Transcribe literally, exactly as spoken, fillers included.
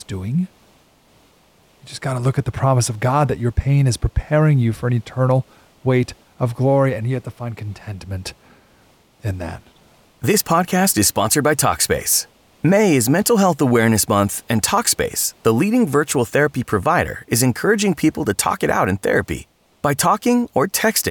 doing. You just got to look at the promise of God that your pain is preparing you for an eternal weight of glory, and you have to find contentment in that. This podcast is sponsored by Talkspace. May is Mental Health Awareness Month, and Talkspace, the leading virtual therapy provider, is encouraging people to talk it out in therapy. By talking or texting